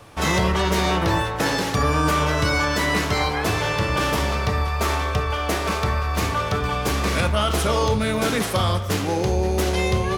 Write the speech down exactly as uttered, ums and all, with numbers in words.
Papa told me when he fought the war,